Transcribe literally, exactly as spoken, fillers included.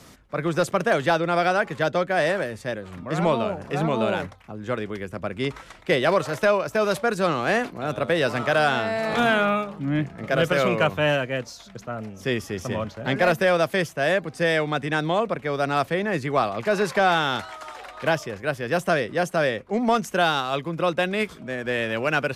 Perquè us desperteu ja d'una vegada, que ja toca, eh? Bé, cert, és molt d'hora, és molt d'hora. El Jordi avui que està per aquí. Què, llavors, esteu, esteu desperts o no, eh? Bueno, Trapelles, encara... Bueno, encara esteu... M'he pres un cafè d'aquests que estan, sí, sí, estan sí. bons, eh? Encara esteu de festa, eh? Potser heu matinat molt perquè heu d'anar a la feina, és igual. El cas és que... Gràcies, gràcies, ja està bé, ja està bé. Un monstre al control tècnic de, de, de buena persona.